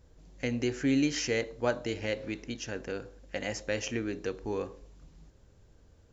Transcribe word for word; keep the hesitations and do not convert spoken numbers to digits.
and they freely shared what they had with each other and especially with the poor